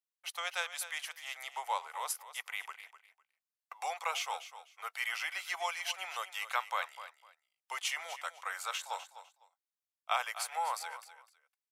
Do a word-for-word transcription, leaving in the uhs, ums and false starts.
что это обеспечит ей небывалый рост и прибыли. Бум прошел, но пережили его лишь немногие компании. Почему так произошло? Алекс Мозет